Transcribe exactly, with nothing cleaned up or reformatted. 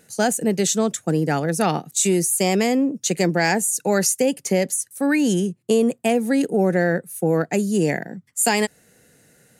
plus an additional twenty dollars off. Choose salmon, chicken breasts, or steak tips free in every order for a year. Sign up.